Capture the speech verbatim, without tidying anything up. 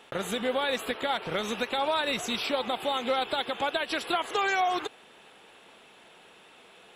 Разобивались-то как? Разатаковались. Еще одна фланговая атака. Подача штрафную.